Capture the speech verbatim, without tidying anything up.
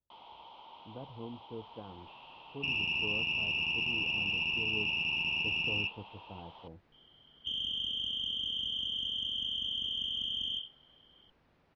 That home served dam, fully restored by the city and the Jewish Historical Society.